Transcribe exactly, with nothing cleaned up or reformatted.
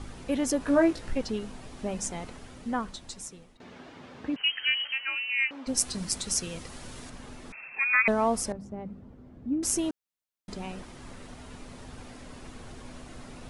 "It is a great pity," they said, "not to see it. People go a long distance to see it." They also said, "You seem day."